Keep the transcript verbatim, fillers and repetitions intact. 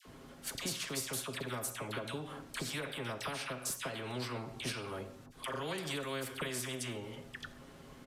В тысяча восемьсот тринадцатом году Пьер и Наташа стали мужем и женой. Роль героев произведений.